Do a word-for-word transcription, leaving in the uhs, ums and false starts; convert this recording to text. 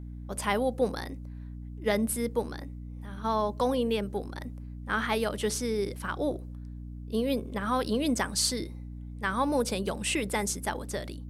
有财务部门、人资部门，然后供应链部门，然后还有就是法务、营运，然后营运长室，然后目前永续暂时在我这里。